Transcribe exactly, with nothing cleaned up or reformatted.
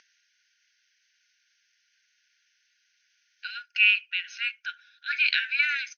Ok, perfecto. Oye, había